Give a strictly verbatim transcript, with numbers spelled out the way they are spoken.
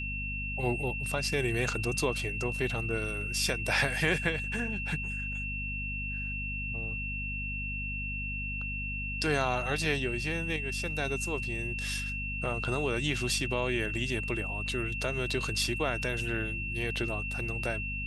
我我我发现里面很多作品都非常的现代。嗯，对啊，而且有一些那个现代的作品，呃，可能我的艺术细胞也理解不了，就是他们就很奇怪，但是你也知道，它能在